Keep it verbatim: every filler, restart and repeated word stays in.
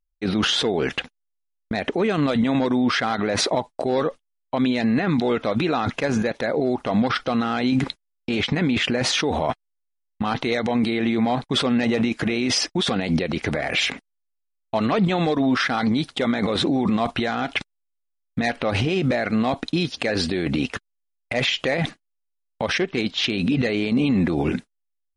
Jézus szólt, mert olyan nagy nyomorúság lesz akkor, amilyen nem volt a világ kezdete óta mostanáig, és nem is lesz soha. Máté evangéliuma, huszonnegyedik rész, huszonegyedik vers. A nagy nyomorúság nyitja meg az Úr napját, mert a héber nap így kezdődik. Este, a sötétség idején indul.